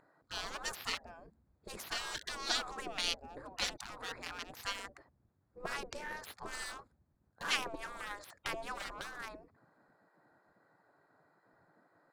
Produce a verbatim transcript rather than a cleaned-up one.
All of a sudden, he saw a lovely maiden who bent over him and said, "My dearest love, I am yours, and you are mine."